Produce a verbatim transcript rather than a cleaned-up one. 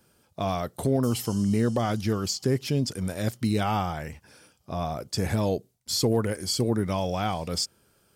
uh, corners from nearby jurisdictions and the F B I uh, to help sort it, sort it all out.